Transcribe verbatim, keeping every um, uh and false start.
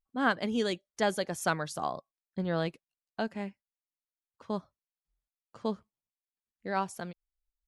Mom. And he like does like a somersault. And you're like, okay, cool, cool. You're awesome.